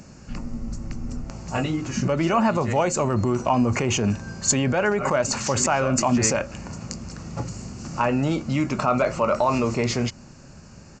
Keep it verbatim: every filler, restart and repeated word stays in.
I need you to shoot. But we don't have a voiceover booth on location, so you better request for silence on the set. I need you to come back for the on location.